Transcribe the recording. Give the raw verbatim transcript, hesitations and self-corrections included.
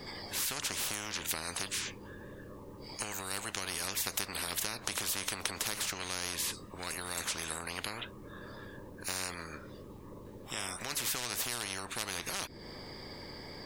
such a huge advantage over everybody else that didn't have that, because you can contextualize what you're actually learning about. Um, yeah. Once you saw the theory, you were probably like, oh,